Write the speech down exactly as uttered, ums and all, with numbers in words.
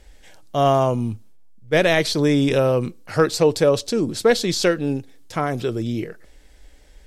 um, that actually um, hurts hotels too, especially certain times of the year.